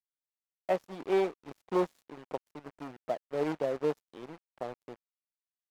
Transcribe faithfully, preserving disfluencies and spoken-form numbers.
S E A is close in proximity but very diverse in culture.